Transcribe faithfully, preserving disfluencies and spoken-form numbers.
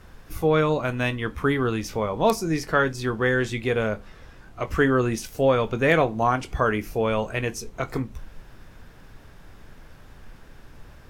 foil and then your pre-release foil. Most of these cards, your rares, you get a a pre-release foil, but they had a launch party foil, and it's a comp-